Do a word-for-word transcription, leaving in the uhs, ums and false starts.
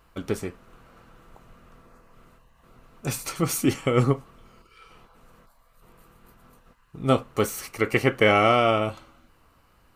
el P C. Es demasiado. No, pues creo que G T A.